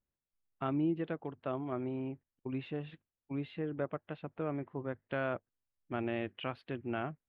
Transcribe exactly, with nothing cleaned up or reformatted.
আমি যেটা করতাম, আমি পুলিশের পুলিশের ব্যাপারটার সাথেও আমি খুব একটা মানে ট্রাস্টেড না।